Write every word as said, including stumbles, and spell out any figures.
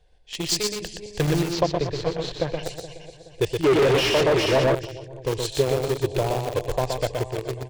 She seemed to miss something so special that he again shut his water, though still with the dawn of a prospect of relief.